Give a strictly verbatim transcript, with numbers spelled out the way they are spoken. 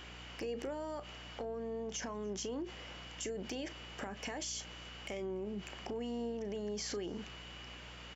Gabriel On Chong-jin, Judith Prakash, and Gwee Li Sui.